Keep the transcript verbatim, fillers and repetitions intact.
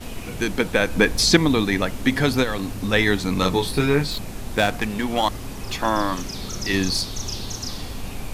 but that, that similarly, like, because there are layers and levels to this, that the nuance term is